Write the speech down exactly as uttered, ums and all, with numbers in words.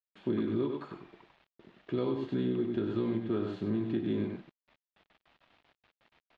If we look closely with the zoom, it was minted in